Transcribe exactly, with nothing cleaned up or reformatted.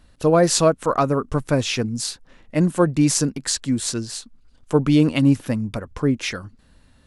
So I sought for other professions, and for decent excuses, for being anything but a preacher.